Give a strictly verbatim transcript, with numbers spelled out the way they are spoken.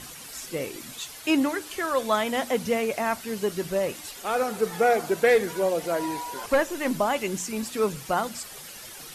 stage. In North Carolina, a day after the debate. I don't debate, debate as well as I used to. President Biden seems to have bounced